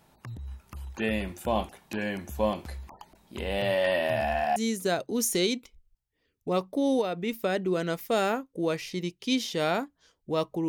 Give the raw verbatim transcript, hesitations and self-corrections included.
Dame Funk, Dame Funk. Yeah. Ziza Usaid, wakuu wa B I F A D wanafaa kuwashirikisha wakuru